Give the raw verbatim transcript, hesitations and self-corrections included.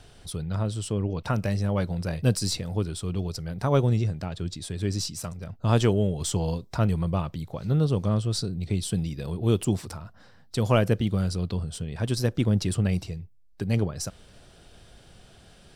那他就说如果他很担心他外公在那之前，或者说如果怎么样，他外公年纪很大，九十几岁，所以是喜丧这样。然后他就问我说他有没有办法闭关，那那时候我跟他说是你可以顺利的， 我, 我有祝福他。结果后来在闭关的时候都很顺利，他就是在闭关结束那一天的那个晚上